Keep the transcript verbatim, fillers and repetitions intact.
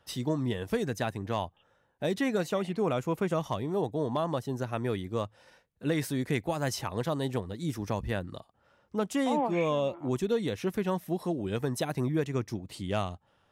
提供免费的家庭照。哎，这个消息对我来说非常好，因为我跟我妈妈现在还没有一个类似于可以挂在墙上那种的艺术照片呢。那这个我觉得也是非常符合五月份家庭月这个主题啊。